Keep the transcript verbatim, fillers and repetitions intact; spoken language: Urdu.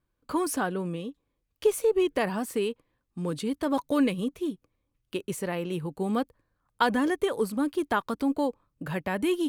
لاکھوں سالوں میں کسی بھی طرح سے مجھے توقع نہیں تھی کہ اسرائیلی حکومت عدالت عظمیٰ کی طاقتوں کو گھٹا دے گی۔